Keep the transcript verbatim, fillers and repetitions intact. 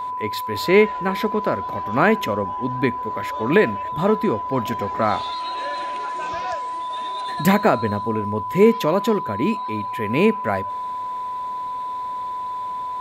এক্সপ্রেসে নাশকতার ঘটনায় চরম উদ্বেগ প্রকাশ করলেন ভারতীয় পর্যটকরা। ঢাকা বেনাপোলের মধ্যে চলাচলকারী এই ট্রেনে প্রায়